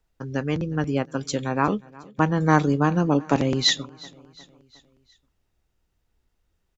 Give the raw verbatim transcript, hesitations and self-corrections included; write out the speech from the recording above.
El comandament immediat del general van anar arribant a Valparaíso.